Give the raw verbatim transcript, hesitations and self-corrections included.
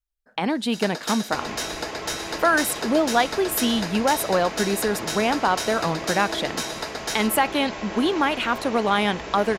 energy going to come from? First, we'll likely see U S oil producers ramp up their own production. And second, we might have to rely on other